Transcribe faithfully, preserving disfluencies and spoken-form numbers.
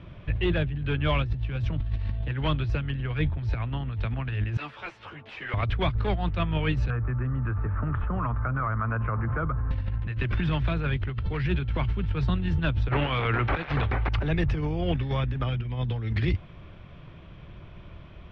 et la ville de Niort. La situation est loin de s'améliorer concernant notamment les, les infrastructures. À Thouars, Corentin Maurice a été démis de ses fonctions. L'entraîneur et manager du club n'était plus en phase avec le projet de Thouars Foot soixante-dix-neuf, selon euh, le président. La météo, on doit démarrer demain dans le gris.